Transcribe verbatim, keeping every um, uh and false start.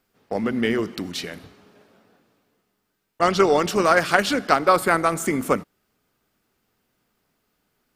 我们没有赌钱，但是我们出来还是感到相当兴奋。